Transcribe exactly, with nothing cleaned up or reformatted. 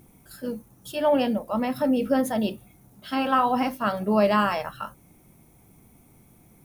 คือที่โรงเรียนหนูก็ไม่ค่อยมีเพื่อนสนิทให้เล่าให้ฟังด้วยได้อะค่ะ